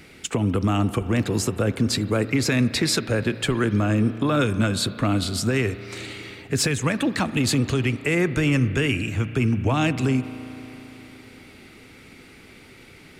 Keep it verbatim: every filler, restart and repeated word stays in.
Strong demand for rentals, the vacancy rate is anticipated to remain low. No surprises there. It says rental companies including Airbnb have been widely